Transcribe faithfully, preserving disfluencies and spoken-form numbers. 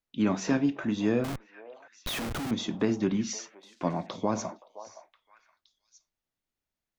Il en servit plusieurs, surtout Monsieur Bèze de Lis, pendant trois ans.